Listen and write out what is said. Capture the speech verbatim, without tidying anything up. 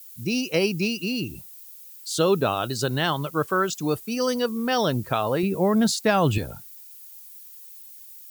D A D E. Sodad is a noun that refers to a feeling of melancholy or nostalgia.